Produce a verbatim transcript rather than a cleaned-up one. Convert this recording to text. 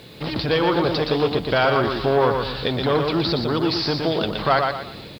Today we're going to take a look at battery four and go through some really simple and practical